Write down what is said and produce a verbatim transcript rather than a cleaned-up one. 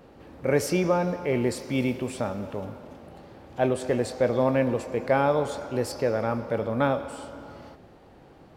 Reciban el Espíritu Santo. A los que les perdonen los pecados, les quedarán perdonados.